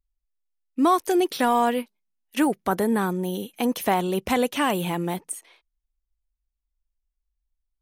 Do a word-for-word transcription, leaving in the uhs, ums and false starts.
Maten är klar, ropade Nanny en kväll i Pelle Kaj-hemmet.